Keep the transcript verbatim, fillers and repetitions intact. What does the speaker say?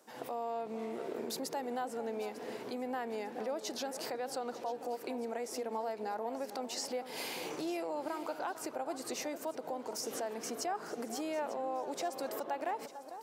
с местами, названными именами летчиц женских авиационных полков, именем Раисы Ермолаевны Ароновой в том числе. И в рамках акции проводится еще и фотоконкурс в социальных сетях, где участвуют фотографии.